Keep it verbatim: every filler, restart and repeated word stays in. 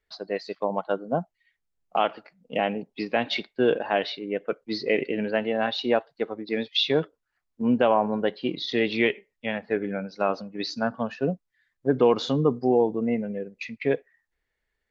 destek olmak adına. Artık yani bizden çıktı her şeyi yapıp biz elimizden gelen her şeyi yaptık, yapabileceğimiz bir şey yok. Bunun devamındaki süreci yönetebilmemiz lazım gibisinden konuşuyorum. Ve doğrusunun da bu olduğuna inanıyorum. Çünkü